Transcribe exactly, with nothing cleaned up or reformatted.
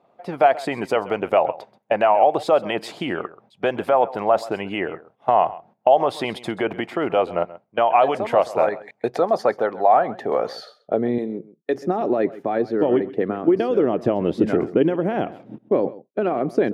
vaccine that's ever been developed. And now all of a sudden it's here. It's been developed in less than a year. Huh. Almost seems too good to be true, doesn't it? No, I wouldn't trust that. Like, it's almost like they're lying to us. I mean, it's not like Pfizer well, already we, came out. We know said, they're not telling us the truth. Know. They never have. Well, no, I'm saying